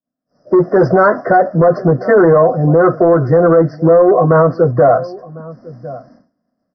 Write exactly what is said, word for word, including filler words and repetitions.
It does not cut much material and therefore generates low amounts of dust.